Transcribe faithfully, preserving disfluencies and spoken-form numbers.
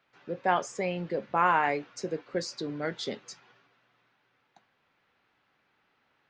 without saying goodbye to the crystal merchant.